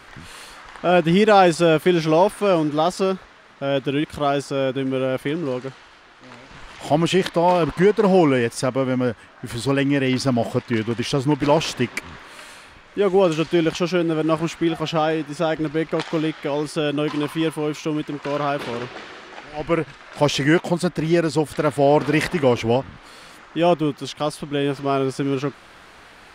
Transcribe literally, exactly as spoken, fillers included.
Äh, die Hinreise äh, viel schlafen und lesen. Äh, der Rückreise äh, wir äh, Film schauen. Kann man sich da Güter holen, jetzt, eben, wenn man für so lange Reisen machen tut? Oder ist das nur Belastung? Ja gut, es ist natürlich schon schöner, wenn du nach dem Spiel kannst in dein eigenes Bett liegen als äh, noch vier fünf Stunden mit dem Car heimfahren. Aber kannst du dich gut konzentrieren, so auf der Fahrt richtig gehst, was? Ja, du, das ist kein Problem. Ich meine, das sind wir schon